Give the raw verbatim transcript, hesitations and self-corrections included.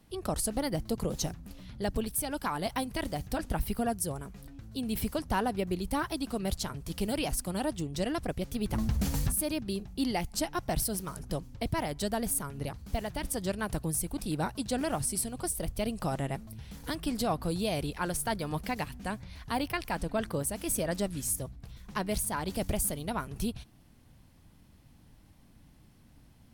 in corso Benedetto Croce. La polizia locale ha interdetto al traffico la zona. In difficoltà la viabilità ed i commercianti che non riescono a raggiungere la propria attività. Serie B, il Lecce ha perso smalto e pareggia ad Alessandria. Per la terza giornata consecutiva i giallorossi sono costretti a rincorrere. Anche il gioco ieri allo stadio Moccagatta ha ricalcato qualcosa che si era già visto. Avversari che pressano in avanti